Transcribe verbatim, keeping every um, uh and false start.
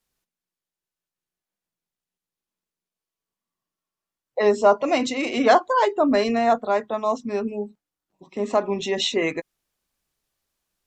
Exatamente. E, e atrai também, né? Atrai para nós mesmos. Quem sabe um dia chega.